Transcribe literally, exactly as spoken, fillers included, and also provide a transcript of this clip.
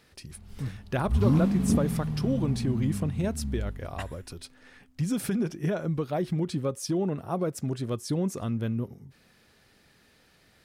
Da habt ihr doch glatt die Zwei-Faktoren-Theorie von Herzberg erarbeitet. Diese findet er im Bereich Motivation und Arbeitsmotivationsanwendung